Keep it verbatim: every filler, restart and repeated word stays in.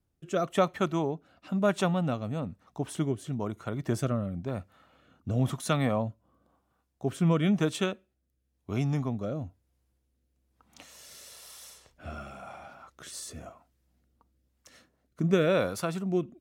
쫙쫙 펴도 한 발짝만 나가면 곱슬곱슬 머리카락이 되살아나는데 너무 속상해요. 곱슬머리는 대체 왜 있는 건가요? 아, 글쎄요. 근데 사실은 뭐